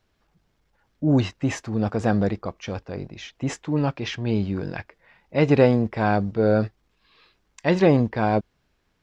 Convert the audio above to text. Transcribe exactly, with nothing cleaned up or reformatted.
úgy tisztulnak az emberi kapcsolataid is. Tisztulnak és mélyülnek. Egyre inkább, egyre inkább